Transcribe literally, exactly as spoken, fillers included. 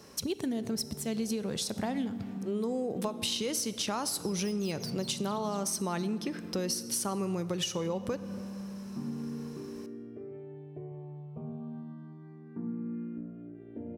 СМИ ты на этом специализируешься, правильно? Ну, вообще сейчас уже нет. Начинала с маленьких, то есть самый мой большой опыт.